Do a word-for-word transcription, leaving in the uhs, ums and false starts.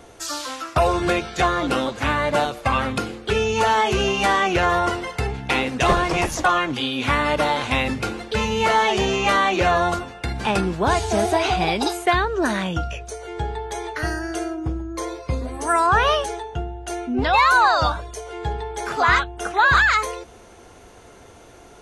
Old MacDonald had a farm, E I E I O. And on his farm he had a hen, E I E I O. And what does a hen sound like? Um, roar? No! Clap, clap!